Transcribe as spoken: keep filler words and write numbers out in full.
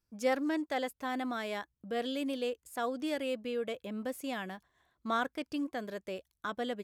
German തലസ്ഥാനമായ ബെർലിനിലെ Saudi അറേബ്യയുടെ എംബസിയാണ് marketing തന്ത്രത്തെ അപലപിച്ചത്.